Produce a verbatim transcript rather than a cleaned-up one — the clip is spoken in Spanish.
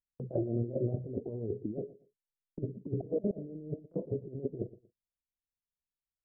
También no se lo puedo decir. Y, y creo que también esto que tiene que